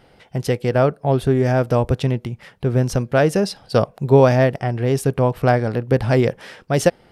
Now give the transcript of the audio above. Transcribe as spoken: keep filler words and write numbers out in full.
and check it out. Also, you have the opportunity to win some prizes, so go ahead and raise the talk flag a little bit higher. My